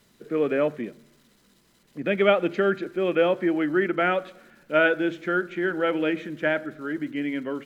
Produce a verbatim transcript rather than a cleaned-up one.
Philadelphia. You think about the church at Philadelphia, we read about uh, this church here in Revelation chapter three, beginning in verse